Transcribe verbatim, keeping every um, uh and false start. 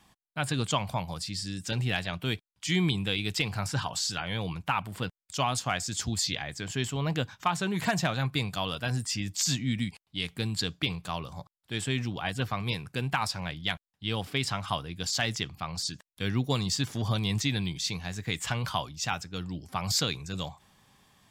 那这个状况哦，其实整体来讲对居民的一个健康是好事啦，因为我们大部分抓出来是初期癌症，所以说那个发生率看起来好像变高了，但是其实治愈率也跟着变高了齁。对，所以乳癌这方面跟大肠癌一样，也有非常好的一个筛检方式。对，如果你是符合年纪的女性，还是可以参考一下这个乳房摄影这种